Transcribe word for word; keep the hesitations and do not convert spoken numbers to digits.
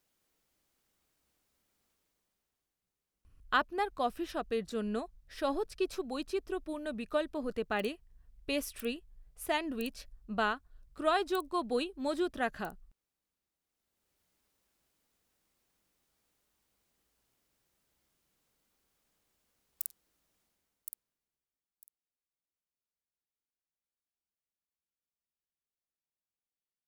আপনার কফি শপের জন্য সহজ কিছু বৈচিত্র্যপূর্ণ বিকল্প হতে পারে পেস্ট্রি, স্যান্ডউইচ বা ক্রয়যোগ্য বই মজুত রাখা।